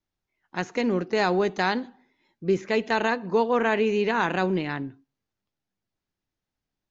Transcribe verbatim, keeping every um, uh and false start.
Azken urte hauetan bizkaitarrak gogor ari dira arraunean.